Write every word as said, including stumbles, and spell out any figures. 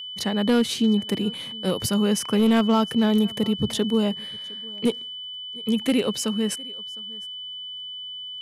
třeba na další, některý obsahuje skleněná vlákna, některý potřebuje, ně, některý obsahuje